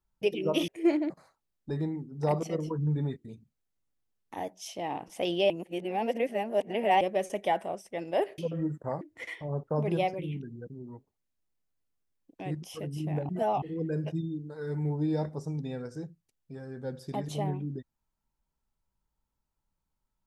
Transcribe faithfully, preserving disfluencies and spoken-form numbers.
देख लूंगी। लेकिन अच्छा ज्यादातर वो अच्छा। हिंदी में थी। अच्छा सही है, ये मैं बस रिफरेंस बदले फिर आया ऐसा क्या था उसके अंदर। मतलब यूज था। हाँ, काफी बढ़िया है, अच्छी बढ़िया। मूवी लगी यार मेरे को। ये तो अच्छा बड़ी अच्छा length- तो, मेरे को लेंथी मूवी यार पसंद नहीं है वैसे, या ये वेब सीरीज, मैं अच्छा मूवी